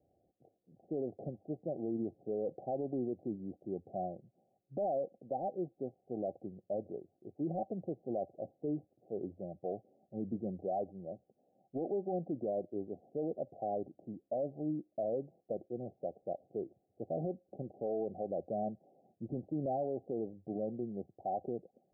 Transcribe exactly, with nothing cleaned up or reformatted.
sort of consistent radius for it, probably what you're used to applying. But that is just selecting edges. If we happen to select a face, for example, and we begin dragging this, what we're going to get is a fillet applied to every edge that intersects that face. So if I hit Control and hold that down, you can see now we're sort of blending this pocket